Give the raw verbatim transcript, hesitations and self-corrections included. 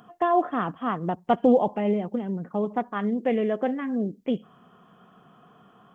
ก้าวขาผ่านแบบประตูออกไปเลยอะคุณแอมเหมือนเขาสตันไปเลยแล้วก็นั่งติด